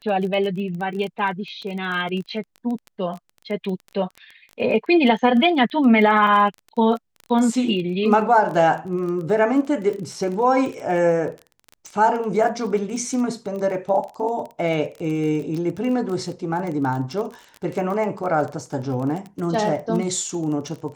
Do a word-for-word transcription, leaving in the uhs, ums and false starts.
cioè a livello di varietà di scenari, c'è tutto, c'è tutto. E quindi la Sardegna tu me la co- Sì, consigli? ma guarda, mh, veramente de- se vuoi eh, fare un viaggio bellissimo e spendere poco è eh, le prime due settimane di maggio, perché non è ancora alta stagione, non c'è Certo. nessuno, c'è